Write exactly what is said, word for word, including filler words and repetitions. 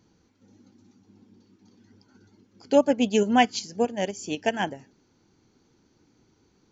кто победил в матче сборная россии канада